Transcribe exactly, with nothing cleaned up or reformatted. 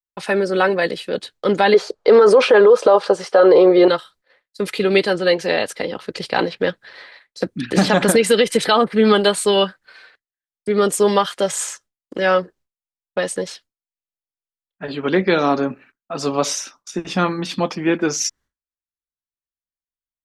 weil mir so langweilig wird. Und weil ich immer so schnell loslaufe, dass ich dann irgendwie nach fünf Kilometern so denke, so, ja, jetzt kann ich auch wirklich gar nicht mehr. Ich habe ich hab das nicht so richtig raus, wie man das so, wie man es so macht, das, ja, weiß nicht. Ja, ich überlege gerade. Also was sicher mich motiviert, ist